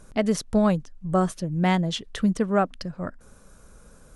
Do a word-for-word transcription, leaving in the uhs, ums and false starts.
At this point, Buster managed to interrupt her.